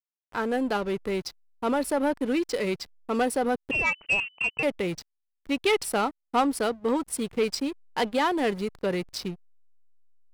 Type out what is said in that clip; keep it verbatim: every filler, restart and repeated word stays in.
आनंद अबैत अछि, हमरसभक रुचि अछि, हमरसभक क्रिकेट अछि, क्रिकेटसँ हमसब बहुत सीखैत छी आ ज्ञान अर्जित करैत छी।